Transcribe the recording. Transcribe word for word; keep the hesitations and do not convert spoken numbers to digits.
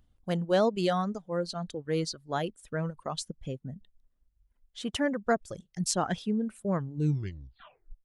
when well beyond the horizontal rays of light thrown across the pavement. She turned abruptly and saw a human form looming